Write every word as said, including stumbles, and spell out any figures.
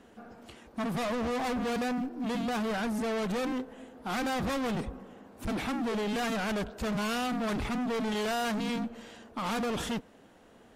نرفعه أولا لله عز وجل على فضله، فالحمد لله على التمام والحمد لله على الختام.